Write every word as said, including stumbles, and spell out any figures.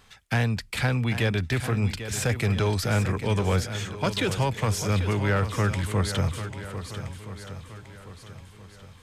And can we get a different get a second different dose and or otherwise? What's your thought process on where we are currently first off?